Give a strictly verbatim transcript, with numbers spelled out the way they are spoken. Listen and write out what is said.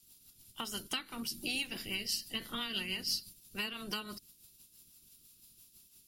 As de takomst ivich is en einleas, wêrom dan it